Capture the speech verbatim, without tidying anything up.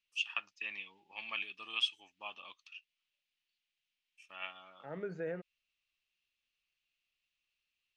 مش حد تاني، وهم اللي يقدروا يثقوا في بعض اكتر. ف عامل زي هنا